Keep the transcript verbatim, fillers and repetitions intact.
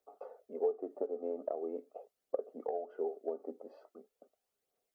He wanted to remain awake, but he also wanted to sleep.